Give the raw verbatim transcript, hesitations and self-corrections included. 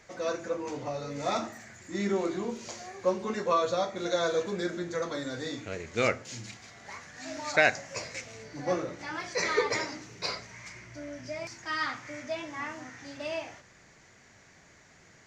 కార్యక్రమంలో భాగంగా ఈ రోజు కొంకణి భాష పిల్లగాయలకు నేర్పించడం అయినది. Very good. స్టార్ట్. నమస్కారం. तुझे का तुझे नाम कीड़े